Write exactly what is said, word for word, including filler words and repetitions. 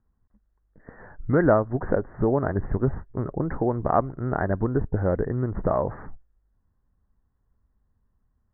Müller wuchs als Sohn eines Juristen und hohen Beamten einer Bundesbehörde in Münster auf.